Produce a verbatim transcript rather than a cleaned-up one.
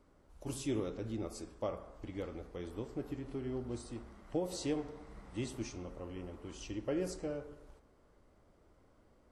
Курсирует одиннадцать пар пригородных поездов на территории области по всем действующим направлениям, то есть Череповецкая,